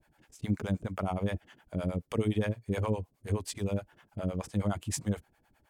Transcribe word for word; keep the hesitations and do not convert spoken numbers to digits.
s tím klientem právě projde jeho, jeho cíle, vlastně jeho nějaký směr